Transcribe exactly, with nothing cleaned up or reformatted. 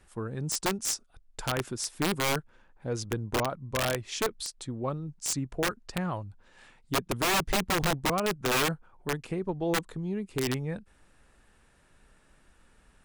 For instance, typhus fever has been brought by ships to one seaport town, yet the very people who brought it there were incapable of communicating it